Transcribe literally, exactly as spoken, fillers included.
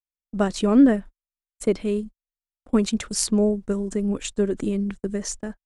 "But yonder," said he, pointing to a small building which stood at the end of the vista.